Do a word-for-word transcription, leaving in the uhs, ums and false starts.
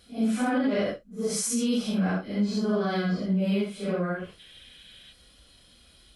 In front of it, the sea came up into the land and made a fjord.